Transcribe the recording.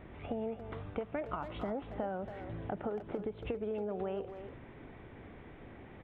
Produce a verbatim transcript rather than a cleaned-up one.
different options. So opposed to distributing the weight